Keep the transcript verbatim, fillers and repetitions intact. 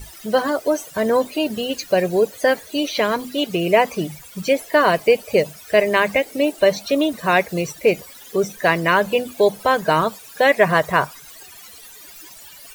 वह उस अनोखे बीज पर्वोत्सव की शाम की बेला थी जिसका आतिथ्य कर्नाटक में पश्चिमी घाट में स्थित उसका नागिन पोप्पा गांव कर रहा था।